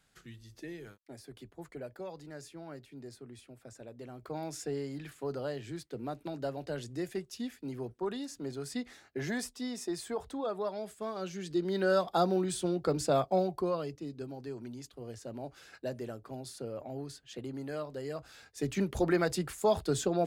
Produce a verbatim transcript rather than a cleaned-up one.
fluidité. Ce qui prouve que la coordination est une des solutions face à la délinquance et il faudrait juste maintenant davantage d'effectifs niveau police, mais aussi justice et surtout avoir enfin un juge des mineurs à Montluçon, comme ça a encore été demandé au ministre récemment. La délinquance en hausse chez les mineurs, d'ailleurs, c'est une problématique forte, sûrement